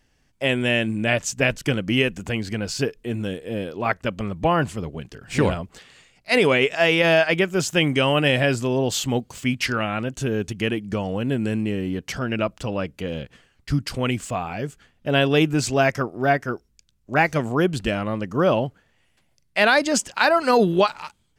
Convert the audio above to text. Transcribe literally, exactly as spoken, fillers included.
and then that's that's going to be it. The thing's going to sit in the uh, locked up in the barn for the winter. Sure. You know? Anyway, I uh, I get this thing going. It has the little smoke feature on it to to get it going, and then you, you turn it up to like uh, two twenty-five. And I laid this rack of, rack, of, rack of ribs down on the grill, and I just I don't know what